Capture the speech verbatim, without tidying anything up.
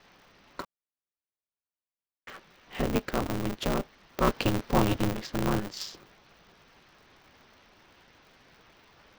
Heavy government job, parking point in recent months.